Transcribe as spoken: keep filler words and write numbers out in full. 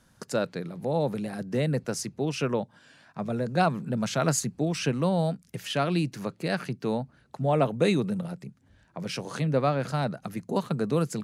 קצת לבוא ולעדן את הסיפור שלו. אבל אגב, למשל הסיפור שלו, אפשר להתווכח איתו כמו על הרבה יודנרטים. אבל שוכחים דבר אחד, הוויכוח הגדול אצל